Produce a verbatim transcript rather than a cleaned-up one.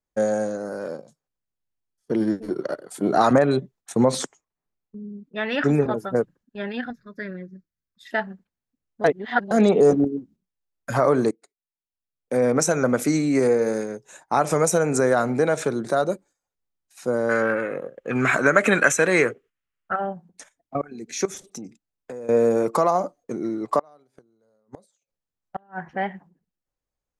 آه، في ال- في الأعمال في مصر. مم. يعني ايه دي من خصخصة؟ الأسباب. يعني ايه خصخصة يا مازن؟ مش فاهمة، أي- وضحها لي. يعني ال- هقول لك. آه، مثلا لما في آه، عارفة مثلا زي عندنا في البتاع ده، في المح... الأماكن الأثرية. اه. هقول لك، شفتي آه، قلعة القلعة اللي في مصر؟ اه عارفاها.